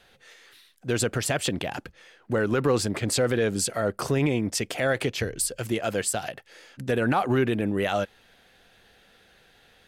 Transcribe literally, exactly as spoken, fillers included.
There's a perception gap where liberals and conservatives are clinging to caricatures of the other side that are not rooted in reality.